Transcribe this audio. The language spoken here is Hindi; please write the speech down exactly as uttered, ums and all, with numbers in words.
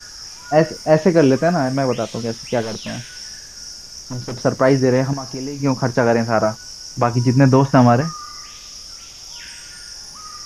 ऐसे ऐसे कर लेते हैं ना, मैं बताता हूँ कैसे क्या करते हैं। हम सब सरप्राइज दे रहे हैं, हम अकेले ही क्यों खर्चा करें सारा। बाकी जितने दोस्त हैं हमारे